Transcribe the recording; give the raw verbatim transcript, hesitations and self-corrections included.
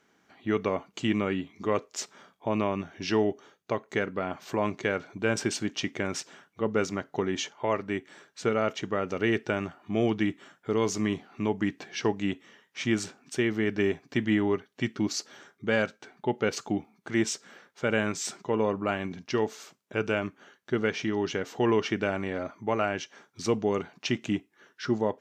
Yoda, kínai, Guts, Hanan, Zhou, Takkerbá, Flanker, Dancy Sweet Chickens, Gabez McCollish, Hardy, Sir Archibald a Réten, Módi, Rozmi, Nobit, Sogi, Siz, cé vé dé, Tibiur, Titus, Bert, Kopescu, Chris, Ferenc, Colorblind, Joff, Edem, Kövesi József, Hollósi Dániel, Balázs, Zobor, Csiki, Suvap,